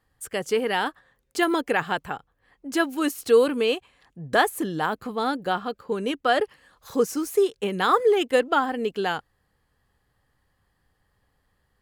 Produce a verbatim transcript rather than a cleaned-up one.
اس کا چہرہ چمک رہا تھا جب وہ اسٹور میں دس لاکھواں گاہک ہونے پر خصوصی انعام لے کر باہر نکلا۔